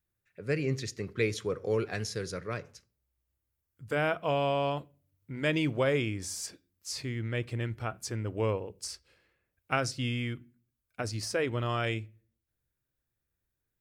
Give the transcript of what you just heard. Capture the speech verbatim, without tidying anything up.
A very interesting place where all answers are right. There are many ways to make an impact in the world. As you, as you say, when I